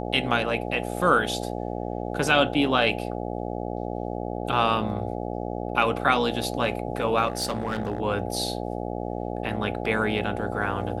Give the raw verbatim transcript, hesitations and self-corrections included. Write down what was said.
in my, like, at first, because I would be like, um, I would probably just, like, go out somewhere in the woods and, like, bury it underground and